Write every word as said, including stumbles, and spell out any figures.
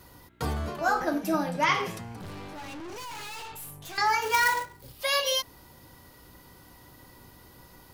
Welcome to our next challenge.